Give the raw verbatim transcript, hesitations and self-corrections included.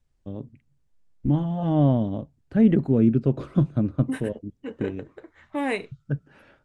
あ、まあ、体力はいるところだなとは思って、はい。